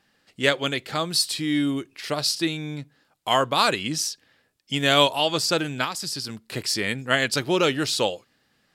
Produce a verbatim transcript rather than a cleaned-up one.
Yet when it comes to trusting our bodies, you know, all of a sudden Gnosticism kicks in, right? It's like, well, no, your soul.